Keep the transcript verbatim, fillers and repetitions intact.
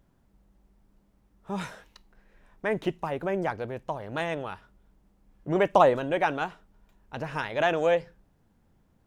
แม่งคิดไปก็แม่งอยากจะไปต่อยแม่งว่ะมึงไปต่อยมันด้วยกันมะอาจจะหายก็ได้นะเว้ย